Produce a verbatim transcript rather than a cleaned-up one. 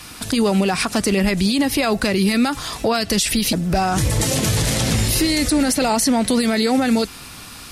وملاحقة الإرهابيين في أوكارهم وتجفيف. في تونس العاصمة انتظم اليوم المؤتمر